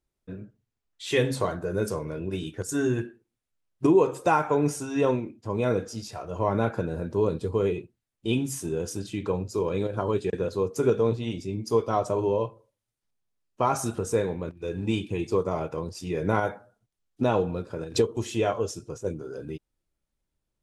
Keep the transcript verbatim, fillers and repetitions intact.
宣传的那种能力。可是如果大公司用同样的技巧的话，那可能很多人就会因此而失去工作，因为他会觉得说这个东西已经做到差不多 百分之八十 我们能力可以做到的东西了，那那我们可能就不需要 百分之二十 的能力。